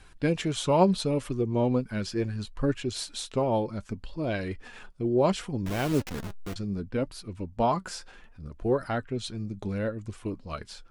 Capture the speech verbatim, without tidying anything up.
Densher saw himself for the moment as in his purchased stall at the play. The watchful manager was in the depths of a box, and the poor actress in the glare of the footlights.